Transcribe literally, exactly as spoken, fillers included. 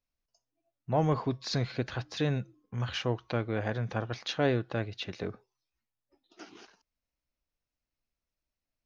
Ном их үзсэн гэхэд хацрын мах шуугдаагүй харин таргалчихаа юу даа гэж хэлэв.